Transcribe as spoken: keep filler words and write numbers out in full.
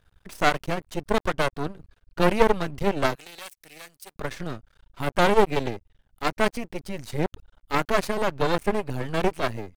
सारख्या चित्रपटातून करिअरमध्ये लागलेल्या स्त्रियांचे प्रश्न हाताळले गेले. आताची तिची झेप आकाशाला गवसणी घालणारीच आहे.